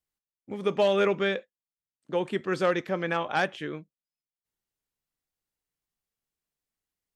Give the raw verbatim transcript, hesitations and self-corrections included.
Move the ball a little bit. Goalkeeper's already coming out at you.